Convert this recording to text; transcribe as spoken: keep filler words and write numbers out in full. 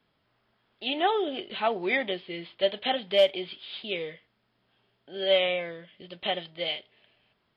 You know how weird this is? That the pet of dead is here. There is the pet of dead.